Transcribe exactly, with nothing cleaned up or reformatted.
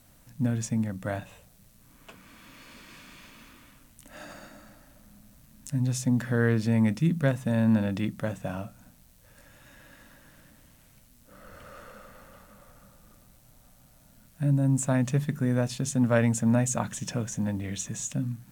noticing your breath. And just encouraging a deep breath in and a deep breath out. And then scientifically, that's just inviting some nice oxytocin into your system.